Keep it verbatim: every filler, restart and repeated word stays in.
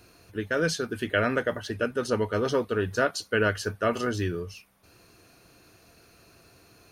Les aplicades certificaran la capacitat dels abocadors autoritzats per a acceptar els residus.